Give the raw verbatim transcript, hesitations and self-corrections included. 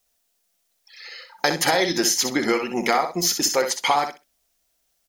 Ein Teil des zugehörigen Gartens ist als Park